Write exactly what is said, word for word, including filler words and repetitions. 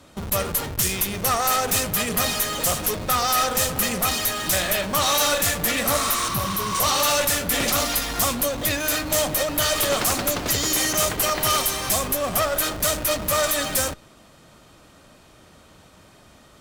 पर दीवार भी हम, रफ्तार भी हम, मेमार भी हम, हमवार भी हम, हम इल्म हुनर, हम तीर कमा, हम हर तक पर